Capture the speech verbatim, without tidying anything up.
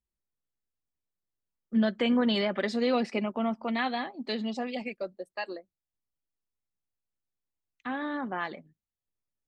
No tengo ni idea, por eso digo, es que no conozco nada, entonces no sabía qué contestarle. Ah, vale.